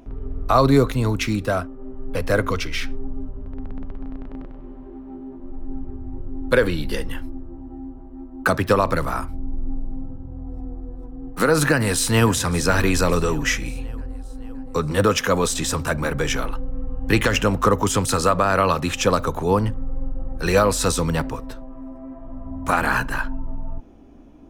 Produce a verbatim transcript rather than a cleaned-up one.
Audioknihu číta Peter Kočiš. Prvý deň. Kapitola prvá. Vrzganie snehu sa mi zahrízalo do uší. Od nedočkavosti som takmer bežal. Pri každom kroku som sa zabáral a dýchčel ako kôň, lial sa zo mňa pot. Paráda.